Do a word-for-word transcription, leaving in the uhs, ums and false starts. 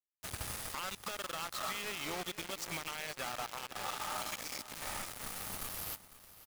अंतरराष्ट्रीय योग दिवस मनाया जा रहा है।